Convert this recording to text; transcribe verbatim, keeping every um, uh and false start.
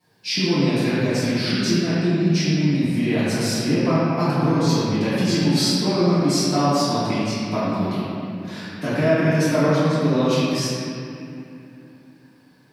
Чего не отвергать решительно и ничему не вверяться слепо, отбросил метафизику в сторону и стал смотреть под ноги. Такая предосторожность была очень